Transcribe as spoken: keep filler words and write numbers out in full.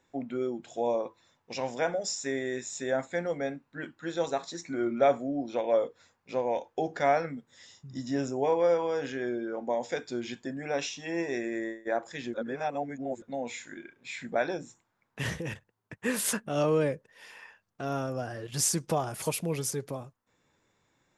ou deux ou trois. Genre vraiment, c'est c'est un phénomène. Plu- plusieurs artistes le- l'avouent, genre, euh, genre au calme. Ils disent ouais ouais ouais, j'ai, bah, en fait j'étais nul à chier et après j'ai mais là non mais non, en fait, non, je suis je suis balèze. Ah ouais. Ah bah, je sais pas. Franchement, je sais pas.